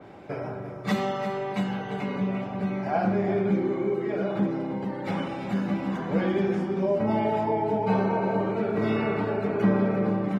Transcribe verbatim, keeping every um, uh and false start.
Hallelujah. Praise the Lord.